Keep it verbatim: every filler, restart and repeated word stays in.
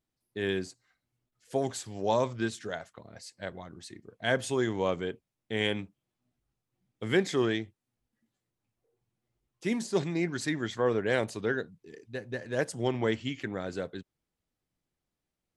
is folks love this draft class at wide receiver. Absolutely love it. And eventually, teams still need receivers further down. So they're that, that, that's one way he can rise up is